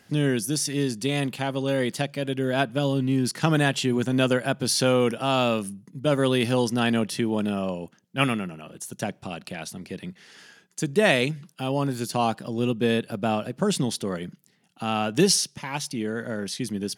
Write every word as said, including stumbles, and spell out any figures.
Listeners, this is Dan Cavallari, tech editor at Velo News, coming at you with another episode of Beverly Hills nine oh two one oh. No, no, no, no, no. It's the Tech Podcast. I'm kidding. Today, I wanted to talk a little bit about a personal story. Uh, this past year, or excuse me, this